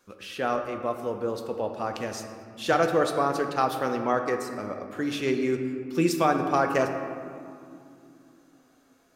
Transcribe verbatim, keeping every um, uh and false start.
Shout a Buffalo Bills football podcast. Shout out to our sponsor, Tops Friendly Markets. Uh, appreciate you. Please find the podcast